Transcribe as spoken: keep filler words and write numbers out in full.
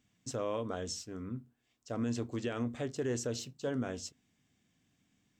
말씀, 잠언서 구 장 팔 절에서 십 절 말씀